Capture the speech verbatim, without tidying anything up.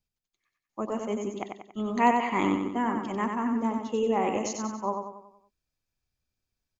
خداحافظی کرد. اینقدر هنگ بودم که نفهمیدم کی برگشتم خواب.